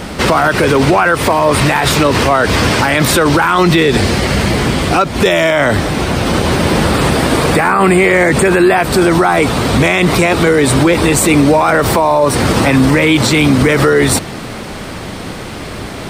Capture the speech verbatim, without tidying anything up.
Park of the Waterfalls National Park. I am surrounded up there. Down here to the left, to the right, Man Kentmer is witnessing waterfalls and raging rivers.